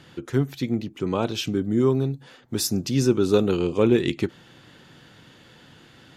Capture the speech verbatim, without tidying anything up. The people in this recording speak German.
Für künftigen diplomatischen Bemühungen müssen diese besondere Rolle Ägyptens